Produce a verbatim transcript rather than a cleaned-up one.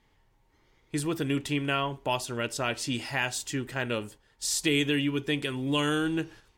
He's with a new team now, Boston Red Sox. He has to kind of stay there, you would think, and learn